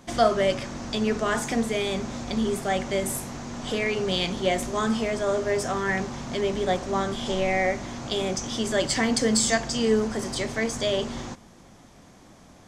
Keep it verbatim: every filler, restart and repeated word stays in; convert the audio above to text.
phobic, and your boss comes in and he's like this hairy man. He has long hairs all over his arm and maybe like long hair, and he's like trying to instruct you because it's your first day.